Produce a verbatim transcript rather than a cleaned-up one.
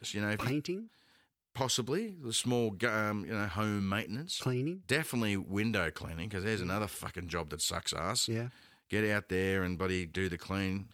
You know, painting, possibly the small, um, you know, home maintenance, cleaning, definitely window cleaning because there's another fucking job that sucks ass. Yeah, get out there and buddy do the clean.